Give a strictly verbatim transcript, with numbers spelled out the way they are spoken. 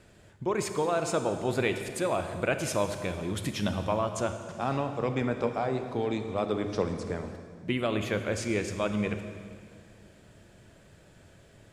Boris Kollár sa bol pozrieť v celách bratislavského justičného paláca. Áno, robíme to aj kvôli Vladovi Pčolinskému. Bývalý šéf es í es Vladimír